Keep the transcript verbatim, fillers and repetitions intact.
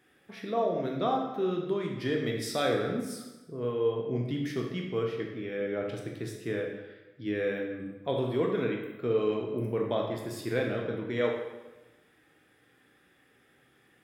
Și la un moment dat, doi gemeni Sirens, un tip și o tipă, și e această chestie e out of the ordinary că un bărbat este sirenă, pentru că ei au